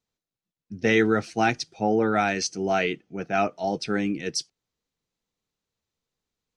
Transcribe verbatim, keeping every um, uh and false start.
They reflect polarized light without altering its